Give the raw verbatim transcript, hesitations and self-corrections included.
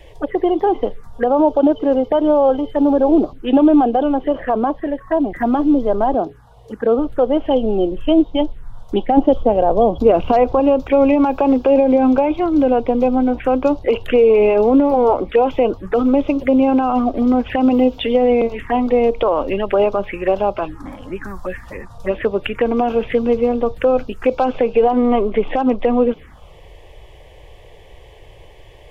No se tienen cáncer, le vamos a poner prioritario lisa número uno. Y no me mandaron a hacer jamás el examen, jamás me llamaron. Y producto de esa negligencia, mi cáncer se agravó. Ya, ¿sabe cuál es el problema acá en el Pedro León Gallo, donde lo atendemos nosotros? Es que uno, yo hace dos meses que tenía una, unos exámenes hechos ya de sangre de todo, y no podía conseguir la para el médico, no puede ser. Y hace poquito nomás recién me dio el doctor. ¿Y qué pasa? Que dan el examen, tengo que